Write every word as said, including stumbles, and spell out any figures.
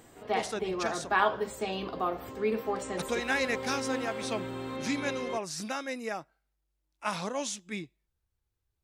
that they were about the same, about three to four cents. To je na iné kázanie, aby som vymenúval znamenia a hrozby